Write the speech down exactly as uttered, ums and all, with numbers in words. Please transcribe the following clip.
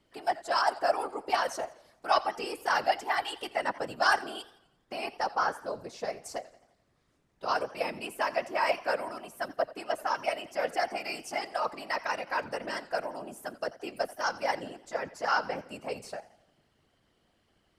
કિંમત ચાર કરોડ રૂપિયા છે. પ્રોપર્ટી સાગઠિયાની કે તેના પરિવારની તે તપાસનો વિષય છે. તો આરોપી એમડી સાગઠિયાએ કરોડોની સંપત્તિ વસાવ્યાની ચર્ચા થઈ રહી છે. નોકરીના કાર્યકાળ દરમિયાન કરોડોની સંપત્તિ વસાવ્યાની ચર્ચા વહેતી થઈ છે.